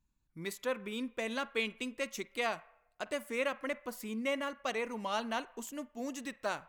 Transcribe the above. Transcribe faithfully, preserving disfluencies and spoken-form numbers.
Mister ਬੀਨ ਪਹਿਲਾਂ painting 'ਤੇ ਛਿੱਕਿਆ ਅਤੇ ਫਿਰ ਆਪਣੇ ਪਸੀਨੇ ਨਾਲ ਭਰੇ ਰੁਮਾਲ ਨਾਲ ਉਸ ਨੂੰ ਪੂੰਝ ਦਿੱਤਾ।